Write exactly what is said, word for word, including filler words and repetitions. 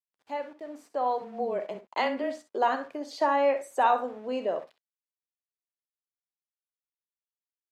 Heptonstall Moor and Enders, Lancashire, south of Widdop.